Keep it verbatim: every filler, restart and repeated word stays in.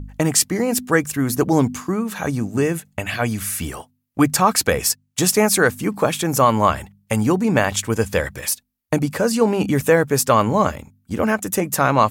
and experience breakthroughs that will improve how you live and how you feel. With Talkspace, just answer a few questions online, and you'll be matched with a therapist. And because you'll meet your therapist online, you don't have to take time off